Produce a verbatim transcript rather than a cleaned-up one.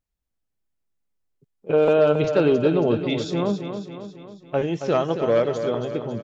Eh, mi sta deludendo moltissimo. All'inizio dell'anno però ero estremamente contento